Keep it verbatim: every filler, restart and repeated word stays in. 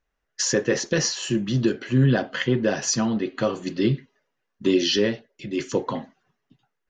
Cette espèce subit de plus la prédation des corvidés, des geais et des faucons.